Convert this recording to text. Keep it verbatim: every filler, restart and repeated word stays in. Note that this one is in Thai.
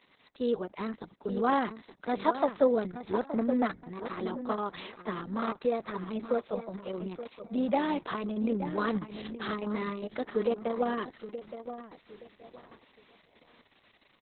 ที่อวดอ้างสรรพคุณว่ากระชับสัดส่วนลดน้ำหนักนะคะแล้วก็สามารถที่จะทำให้สวดทรงองค์เอวเนี่ยดีได้ภายในหนึ่งวันภายในก็คือเรียกได้ว่า